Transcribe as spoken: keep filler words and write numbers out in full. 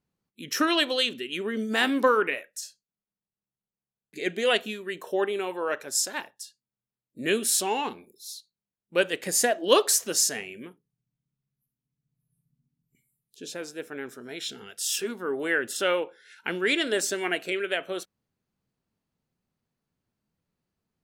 You truly believed it. You remembered it. It'd be like you recording over a cassette. New songs. But the cassette looks the same. Just has different information on it. Super weird. So I'm reading this, and when I came to that post,